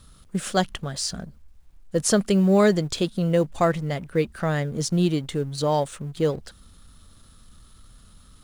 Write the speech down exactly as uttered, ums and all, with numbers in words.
Reflect, my son, that something more than taking no part in that great crime is needed to absolve from guilt.